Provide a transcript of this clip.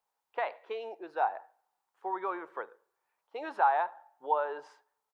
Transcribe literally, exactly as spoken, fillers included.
Okay, King Uzziah. Before we go even further, King Uzziah was